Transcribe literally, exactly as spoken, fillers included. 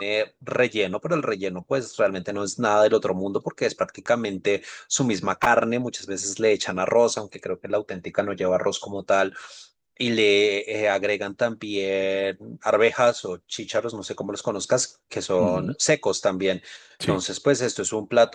eh, relleno, pero el relleno pues realmente no es nada del otro mundo porque es prácticamente su misma carne. Muchas veces le echan arroz, aunque creo que la auténtica no lleva arroz como tal. Y le eh, agregan también arvejas o chícharos, no sé cómo los conozcas, que son Ujú. secos también. Sí. Entonces, pues esto es un plato